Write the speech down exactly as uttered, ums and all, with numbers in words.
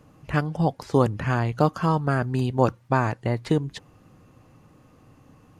ทั้งหกส่วนท้ายก็เข้ามามีบทบาทและชื่นชม